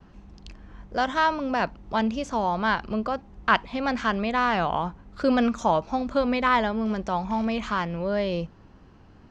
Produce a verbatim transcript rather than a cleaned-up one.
แล้วถ้ามึงแบบวันที่ซ้อมอ่ะมึงก็อัดให้มันทันไม่ได้หรอคือมันขอห้องเพิ่มไม่ได้แล้วมึงมันจองห้องไม่ทันเว้ย